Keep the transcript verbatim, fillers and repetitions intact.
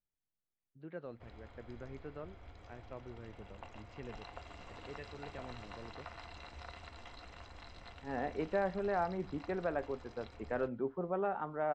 দুটা দল থাকবে, একটা বিবাহিত দল আর একটা অবিবাহিত দল, মানে ছেলেদের। এটা এটা করলে কেমন হয় বলো তো? হ্যাঁ, এটা আসলে আমি বিকেল বেলা করতে চাচ্ছি, কারণ দুপুর বেলা আমরা